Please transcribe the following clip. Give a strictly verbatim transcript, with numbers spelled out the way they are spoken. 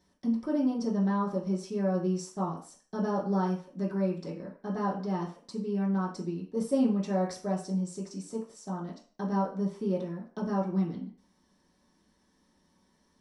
and putting into the mouth of his hero these thoughts, about life, the gravedigger, about death, to be or not to be, the same which are expressed in his sixty-sixth sonnet, about the theatre, about women.